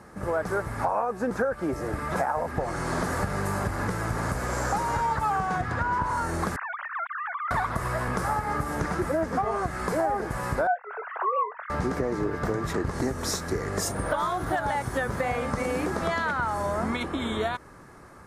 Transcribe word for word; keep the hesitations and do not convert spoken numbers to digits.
Collector, hogs and turkeys in California. Oh my God! You guys are a bunch of dipsticks. Bone collector, baby. Meow. Me, yeah.